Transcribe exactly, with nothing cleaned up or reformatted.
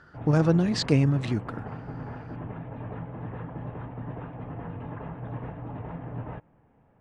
We'll have a nice game of euchre.